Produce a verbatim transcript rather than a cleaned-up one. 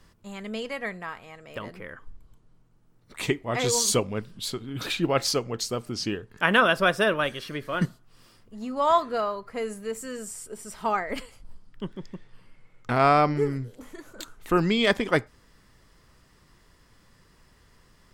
Animated or not animated? Don't care. Kate watches right, well, so much. So, she watched so much stuff this year. I know. That's why I said like it should be fun. You all go because this is this is hard. um, for me, I think like